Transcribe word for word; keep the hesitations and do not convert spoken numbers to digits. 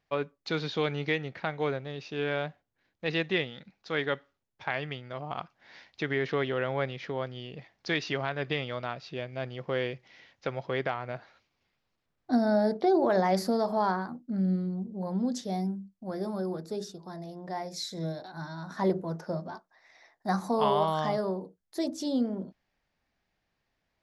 呃，就是说你给你看过的那些那些电影做一个排名的话，就比如说有人问你说你最喜欢的电影有哪些，那你会怎么回答呢？呃，对我来说的话，嗯，我目前我认为我最喜欢的应该是呃《哈利波特》吧，然后还哦有最近。